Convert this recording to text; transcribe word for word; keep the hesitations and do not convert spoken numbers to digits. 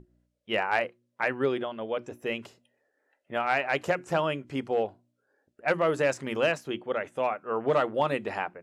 yeah, I, I really don't know what to think. You know, I, I kept telling people, everybody was asking me last week what I thought or what I wanted to happen.